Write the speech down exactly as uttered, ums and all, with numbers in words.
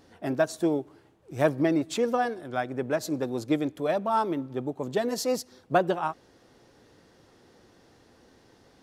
and that's to have many children, like the blessing that was given to Abraham in the book of Genesis, but there are